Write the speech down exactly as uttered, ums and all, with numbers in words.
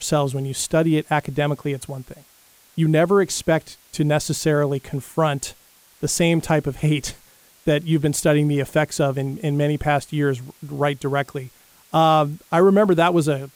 ourselves, when you study it academically, it's one thing. You never expect to necessarily confront the same type of hate that you've been studying the effects of in, in many past years right directly. Uh, I remember that was a